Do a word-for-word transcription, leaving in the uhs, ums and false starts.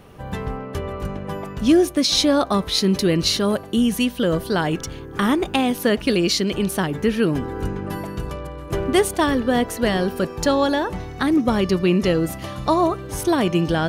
Use the shear option to ensure easy flow of light and air circulation inside the room. This style works well for taller and wider windows or sliding glass